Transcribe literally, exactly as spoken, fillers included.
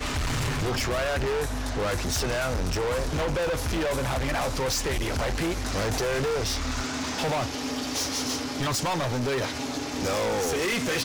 Looks right out here where I can sit down and enjoy it. No better feel than having an outdoor stadium, right, Pete? Right there it is. Hold on. You don't smell nothing, do you? No. See? Fish